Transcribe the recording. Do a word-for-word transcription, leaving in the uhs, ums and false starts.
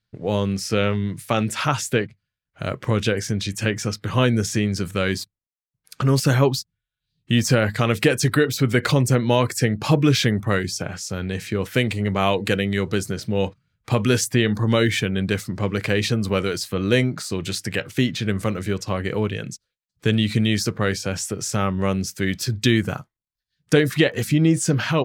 on some fantastic uh, projects, and she takes us behind the scenes of those, and also helps you to kind of get to grips with the content marketing publishing process. And if you're thinking about getting your business more publicity and promotion in different publications, whether it's for links or just to get featured in front of your target audience, then you can use the process that Sam runs through to do that. Don't forget, if you need some help